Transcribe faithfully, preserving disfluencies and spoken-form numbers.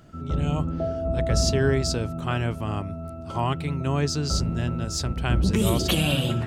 you know, like a series of kind of um, honking noises, and then uh, sometimes it also... game.